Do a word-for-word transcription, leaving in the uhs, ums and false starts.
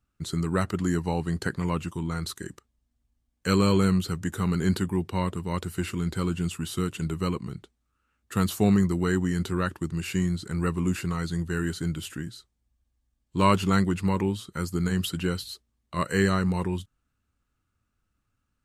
in the rapidly evolving technological landscape. L L Ms have become an integral part of artificial intelligence research and development, transforming the way we interact with machines and revolutionizing various industries. Large language models, as the name suggests, are A I models